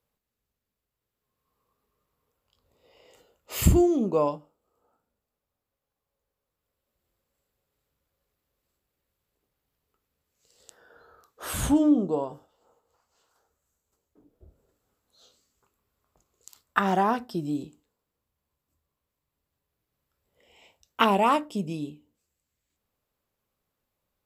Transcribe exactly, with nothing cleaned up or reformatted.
fungo, fungo, arachidi, arachidi,